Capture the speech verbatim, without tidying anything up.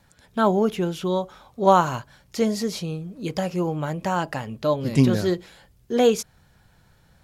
那我会觉得说，哇，这件事情也带给我蛮大的感动诶，就是类似